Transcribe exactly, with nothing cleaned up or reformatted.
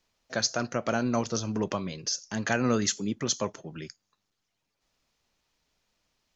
que estan preparant nous desenvolupaments, encara no disponibles pel públic.